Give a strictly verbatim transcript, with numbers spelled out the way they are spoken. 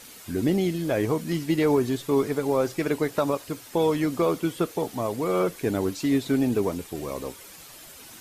Luminil. I hope this video was useful. If it was, give it a quick thumb up before you go to support my work, and I will see you soon in the wonderful world of